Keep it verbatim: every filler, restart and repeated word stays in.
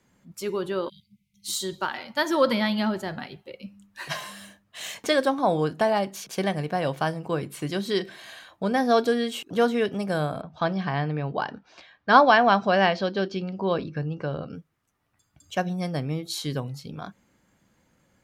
结果就失败。但是我等一下应该会再买一杯。这个状况我大概前两个礼拜有发生过一次，就是我那时候就是去就去那个黄金海岸那边玩，然后玩一玩回来的时候就经过一个那个 shopping center 里面去吃东西嘛，